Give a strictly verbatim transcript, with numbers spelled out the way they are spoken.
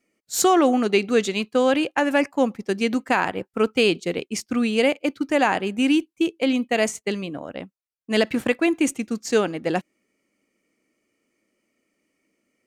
Solo uno dei due genitori aveva il compito di educare, proteggere, istruire e tutelare i diritti e gli interessi del minore. Nella più frequente istituzione della